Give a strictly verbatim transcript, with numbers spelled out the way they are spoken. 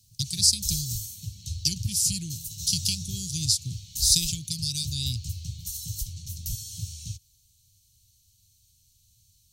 acrescentando, eu prefiro que quem corre o risco seja o camarada aí